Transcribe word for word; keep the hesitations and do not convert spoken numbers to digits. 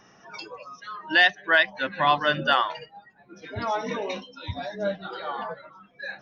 Let's break the problem down.